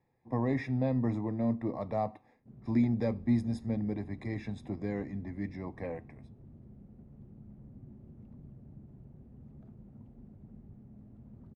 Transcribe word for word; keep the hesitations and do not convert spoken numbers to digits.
Operation members were known to adopt cleaned-up businessman modifications to their individual characters.